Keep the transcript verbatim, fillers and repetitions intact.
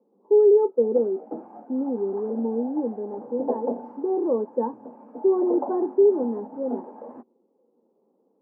Julio Pereira, líder del Movimiento Nacional de Rocha por el Partido Nacional.